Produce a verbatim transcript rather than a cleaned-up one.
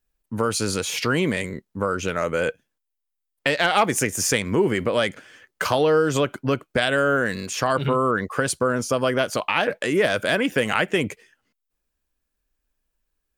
versus a streaming version of it. And obviously it's the same movie, but like colors look look better and sharper mm-hmm. and crisper and stuff like that. So I yeah, if anything, I think